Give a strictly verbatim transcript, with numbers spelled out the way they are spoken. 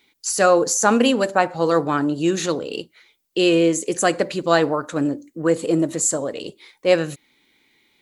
So somebody with bipolar one usually is, it's like the people I worked with, with in the facility. They have a